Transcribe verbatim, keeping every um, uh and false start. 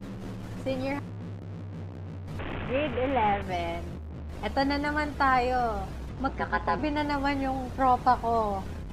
Senior grade eleven. Eto na naman tayo. Magkakatabi na naman yung tropa ko.